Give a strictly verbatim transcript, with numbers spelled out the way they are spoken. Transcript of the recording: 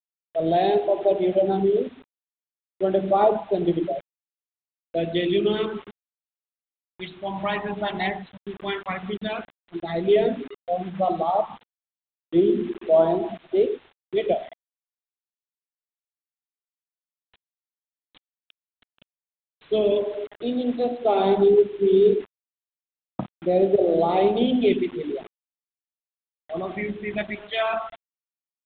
The length of the duodenum is twenty-five centimeters. The jejunum, which comprises the next two point five meters, and the ileum forms the last three point six meters. So, in intestine, you see there is a lining epithelium. All of you see the picture.